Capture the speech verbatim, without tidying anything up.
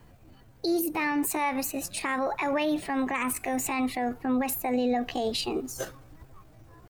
Eastbound services travel away from Glasgow Central from westerly locations.